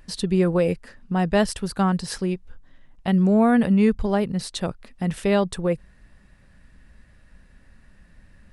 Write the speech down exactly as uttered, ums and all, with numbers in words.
To be awake, my best was gone to sleep, and morn a new politeness took, and failed to wake